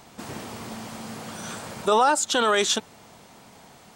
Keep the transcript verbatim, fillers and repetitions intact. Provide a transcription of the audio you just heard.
The last generation